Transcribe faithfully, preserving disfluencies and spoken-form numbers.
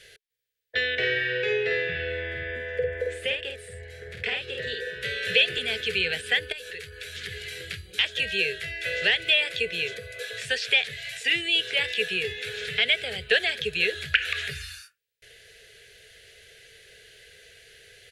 快適、便利なアキュビューはさんタイプ。アキュビュー、ワンデーアキュビュー、そしてツーウィークアキュビュー。あなたはどのアキュビュー？